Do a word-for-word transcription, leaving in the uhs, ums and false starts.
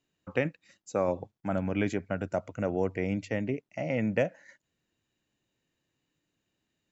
Important. So, మన మురళి చెప్పినట్టు తప్పకుండా ఓట్ వేయించండి. అండ్